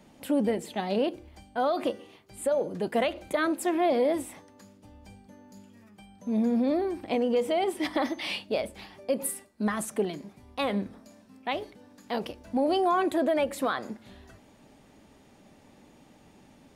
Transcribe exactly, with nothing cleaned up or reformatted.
through this, right? Okay, so the correct answer is, mm-hmm. any guesses? Yes, it's masculine, M, right? Okay, moving on to the next one.